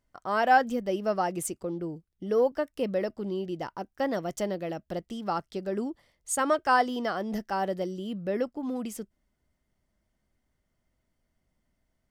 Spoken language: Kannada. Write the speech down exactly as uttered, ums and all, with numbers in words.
ಆರಾಧ್ಯ ದೈವವಾಗಿಸಿಕೊಂಡು ಲೋಕಕ್ಕೆ ಬೆಳಕು ನೀಡಿದ ಅಕ್ಕನ ವಚನಗಳ ಪ್ರತಿ ವಾಕ್ಯಗಳೂ ಸಮಕಾಲೀನ ಅಂಧಕಾರದಲ್ಲಿ ಬೆಳುಕು ಮೂಡಿಸು